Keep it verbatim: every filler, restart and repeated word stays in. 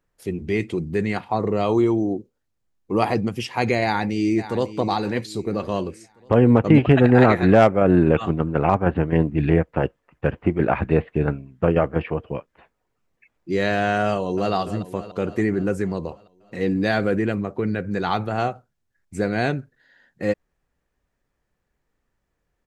في البيت والدنيا حر قوي و... والواحد مفيش حاجة يعني ترطب على نفسه كده خالص. طيب ما طب تيجي نقول كده لك حاجة نلعب حلوة. اللعبة اللي اه كنا بنلعبها زمان دي، اللي هي بتاعت ترتيب الأحداث، كده نضيع بيها شوية وقت. يا والله العظيم فكرتني بالذي مضى. اللعبة دي لما كنا بنلعبها زمان،